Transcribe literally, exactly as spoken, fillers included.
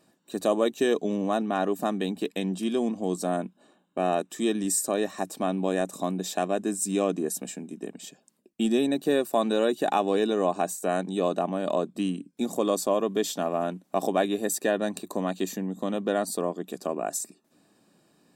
کتابایی که عموما معروفن به اینکه انجیل اون حوزن و توی لیست‌های حتما باید خوانده شود زیادی اسمشون دیده میشه. ایده اینه که فاندرایی که اوایل راه هستن یا آدمای عادی این خلاصه ها رو بشنون و خب اگه حس کردن که کمکشون میکنه برن سراغ کتاب اصلی.